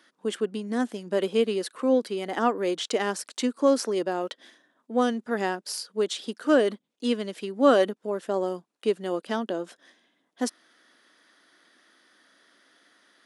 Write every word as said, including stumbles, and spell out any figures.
which would be nothing but a hideous cruelty and outrage to ask too closely about, one, perhaps, which he could, even if he would, poor fellow, give no account of, has